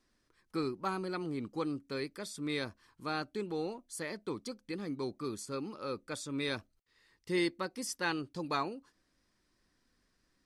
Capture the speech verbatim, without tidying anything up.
cử ba mươi lăm nghìn quân tới Kashmir và tuyên bố sẽ tổ chức tiến hành bầu cử sớm ở Kashmir, thì Pakistan thông báo